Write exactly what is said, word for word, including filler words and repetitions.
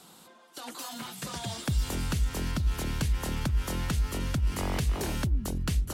Don't call my phone.